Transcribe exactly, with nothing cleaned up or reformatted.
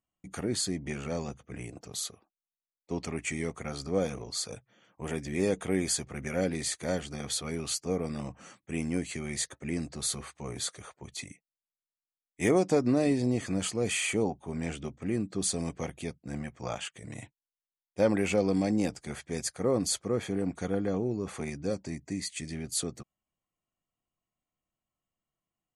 и крысой бежала к плинтусу. Тут ручеек раздваивался. Уже две крысы пробирались, каждая в свою сторону, принюхиваясь к плинтусу в поисках пути. И вот одна из них нашла щелку между плинтусом и паркетными плашками. Там лежала монетка в пять крон с профилем короля Улафа и датой тысяча девятьсот